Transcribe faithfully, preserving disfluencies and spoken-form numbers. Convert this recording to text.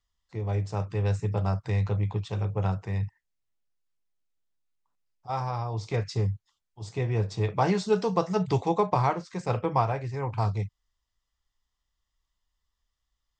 के वाइब्स आते हैं वैसे बनाते हैं, कभी कुछ अलग बनाते हैं। हाँ हाँ हाँ, उसके अच्छे। उसके भी अच्छे भाई, उसने तो मतलब दुखों का पहाड़ उसके सर पे मारा है किसी ने उठा के।